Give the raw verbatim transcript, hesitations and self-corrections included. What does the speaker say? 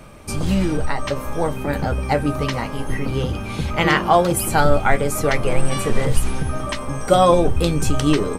you at the forefront of everything that you create. And I always tell artists who are getting into this, go into you.